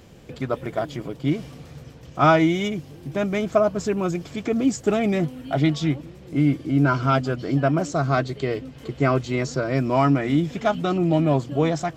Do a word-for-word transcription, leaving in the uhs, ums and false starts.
aqui do aplicativo aqui. Aí, e também falar para essa irmãzinha que fica meio estranho, né? A gente ir, ir na rádio, ainda mais essa rádio que, é, que tem audiência enorme aí, ficar dando nome aos bois, essa